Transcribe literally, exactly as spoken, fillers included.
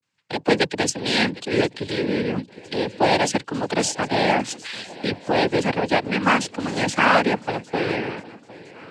o puede presumir que tiene poder hacer como otras tareas y puede desarrollarme más como en esa área para que